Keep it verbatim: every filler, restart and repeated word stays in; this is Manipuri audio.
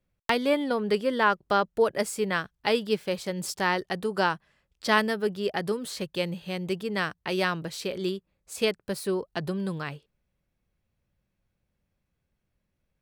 ꯊꯥꯏꯂꯦꯟꯂꯣꯝꯗꯒꯤ ꯂꯥꯛꯄ ꯄꯣꯠ ꯑꯁꯤꯅ ꯑꯩꯒꯤ ꯐꯦꯁꯟ ꯁ꯭ꯇꯥꯏꯜ ꯑꯗꯨꯒ ꯆꯥꯟꯅꯕꯒꯤ ꯑꯗꯨꯝ ꯁꯦꯀꯦꯟ ꯍꯦꯟꯗꯒꯤꯅ ꯑꯌꯥꯝꯕ ꯁꯦꯠꯂꯤ, ꯁꯦꯠꯄꯁꯨ ꯑꯗꯨꯝ ꯅꯨꯡꯉꯥꯏ꯫